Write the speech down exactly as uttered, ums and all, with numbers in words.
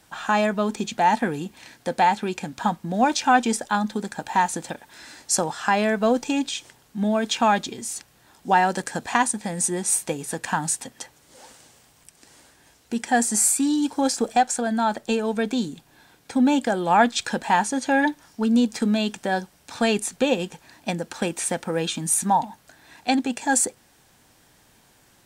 higher voltage battery, the battery can pump more charges onto the capacitor. So higher voltage, more charges, while the capacitance stays a constant. Because C equals to epsilon naught A over D, to make a large capacitor, we need to make the plates big and the plate separation small. And because